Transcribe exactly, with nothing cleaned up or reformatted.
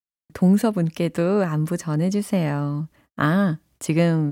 동서분께도 안부 전해주세요. 아, 지금